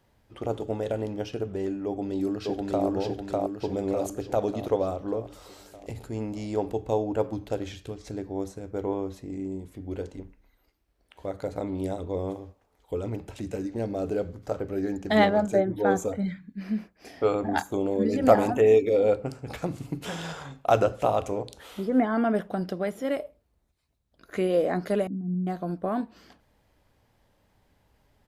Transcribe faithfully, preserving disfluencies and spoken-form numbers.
strutturato come era nel mio cervello, come io lo cercavo, cercavo, come me lo aspettavo di trovarlo, e quindi ho un po' paura a buttare certe volte le cose, però sì, figurati, qua a casa mia, co- con, la mentalità di mia madre, a buttare praticamente Eh, via vabbè, qualsiasi cosa, infatti. eh, mi Ah, sono invece mia, lentamente eh, adattato. invece mia mamma, per quanto può essere, che anche lei è maniaca un po',